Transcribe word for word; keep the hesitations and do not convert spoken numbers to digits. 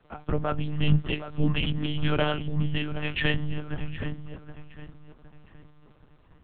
Probabilmente la come il miglior album del decennio.